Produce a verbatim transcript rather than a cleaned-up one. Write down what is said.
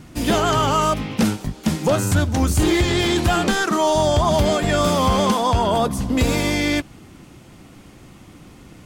واسه بوسیدن رویات می